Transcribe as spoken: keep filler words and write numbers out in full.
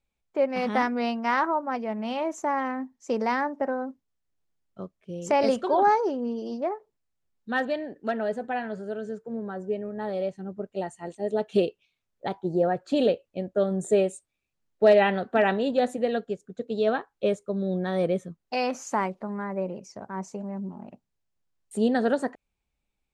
Tiene Ajá, también ajo, mayonesa, cilantro. ok. Se Es como, licúa y, y ya. más bien, bueno, eso para nosotros es como más bien un aderezo, ¿no? Porque la salsa es la que, la que lleva chile. Entonces, para, no- para mí, yo así de lo que escucho que lleva, es como un aderezo. Exacto, un aderezo. Así mismo es. Sí, nosotros acá